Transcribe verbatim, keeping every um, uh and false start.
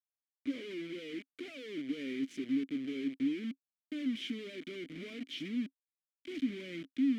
Go away, go away, said Little Boy Blue. I'm sure I don't want you. Get away, do